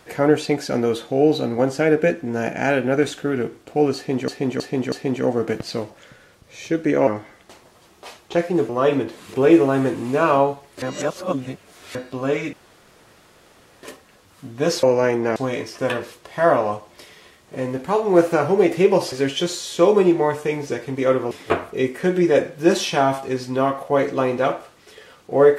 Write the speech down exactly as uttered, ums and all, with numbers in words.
countersinks on those holes on one side a bit, and I added another screw to pull this hinge, hinge, hinge, hinge over a bit. So should be all. Checking the alignment, blade alignment now. Blade this will align that way instead of parallel. And the problem with uh, homemade table saws is there's just so many more things that can be out of alignment. It could be that this shaft is not quite lined up, or it